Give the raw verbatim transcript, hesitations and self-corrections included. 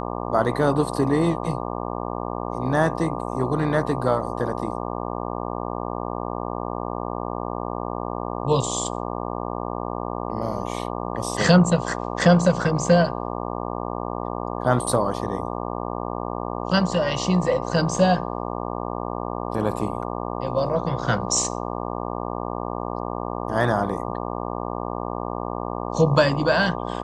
بعد كده ضفت ليه الناتج، يكون الناتج تلاتين. بص، ماشي بس. خمسة في خمسة في خمسة خمسة وعشرين. خمسة وعشرين زائد خمسة تلاتين. يبقى الرقم خمس. عين عليك. خد بقى دي بقى.